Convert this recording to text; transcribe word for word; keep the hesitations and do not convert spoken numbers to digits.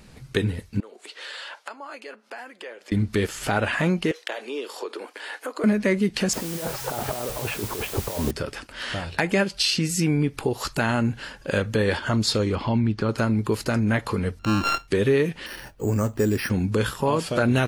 به نوعی. اما اگر برگردیم به فرهنگ غنی خودمون، نکنه اگه کسی میاد سفر آش و گوشت و پا میدادن، اگر چیزی میپختن به همسایه ها میدادن، میگفتن نکنه بو بره، اونا دلشون بخواد و نه